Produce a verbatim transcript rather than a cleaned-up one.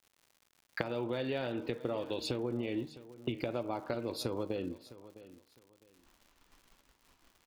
Cada ovella en té prou del seu anyell i cada vaca del seu vedell.